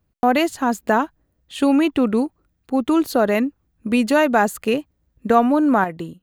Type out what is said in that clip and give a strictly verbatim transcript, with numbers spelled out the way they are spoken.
Naresh Hansda, Sumi Tudu, Putul Soren, Bijoy Baske, Doman Mardi.